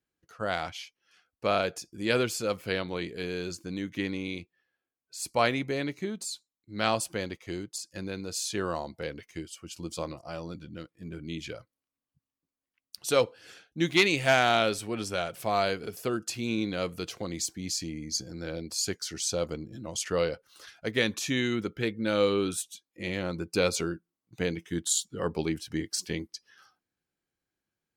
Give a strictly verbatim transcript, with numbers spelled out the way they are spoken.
crash. But the other subfamily is the New Guinea spiny bandicoots, mouse bandicoots, and then the Serom bandicoots, which lives on an island in Indonesia. So New Guinea has, what is that, five, thirteen of the twenty species, and then six or seven in Australia. Again, two, the pig-nosed and the desert bandicoots are believed to be extinct